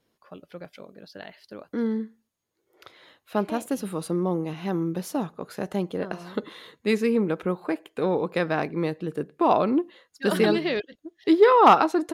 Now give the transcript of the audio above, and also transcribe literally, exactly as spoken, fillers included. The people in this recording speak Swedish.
kolla, fråga frågor och sådär efteråt. Mm. Fantastiskt att få så många hembesök också. Jag tänker, ja. alltså, det är så himla projekt att åka iväg med ett litet barn. Speciellt... Ja, eller hur? Ja, alltså det